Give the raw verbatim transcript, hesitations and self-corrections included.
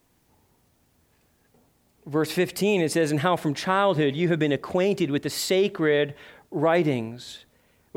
Verse fifteen, it says, and how from childhood you have been acquainted with the sacred writings,